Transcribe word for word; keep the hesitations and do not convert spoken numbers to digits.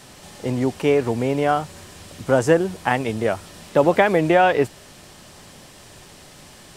in U K, Romania, Brazil and India. TurboCam India is